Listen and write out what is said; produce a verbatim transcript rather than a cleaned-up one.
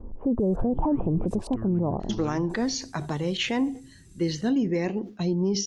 She gave her attention to the second door. Les blanques apareixen des de l'hivern a inici